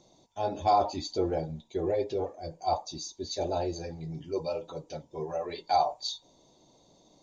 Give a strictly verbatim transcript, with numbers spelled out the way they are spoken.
An art historian, curator and artist specializing in global contemporary art.